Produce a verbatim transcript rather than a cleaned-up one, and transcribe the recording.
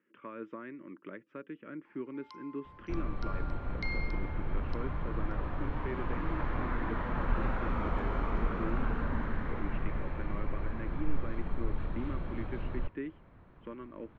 neutral sein und gleichzeitig ein führendes Industrieland bleiben. Das hat Bundeskanzler Scholz bei seiner Eröffnungsrede der internationalen Wirtschaftskonferenz Der Umstieg auf erneuerbare Energien sei nicht nur klimapolitisch wichtig, sondern auch